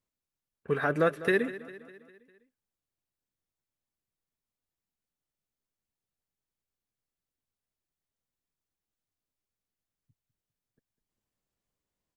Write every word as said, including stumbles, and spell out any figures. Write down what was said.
ولحد دلوقتي بتقري؟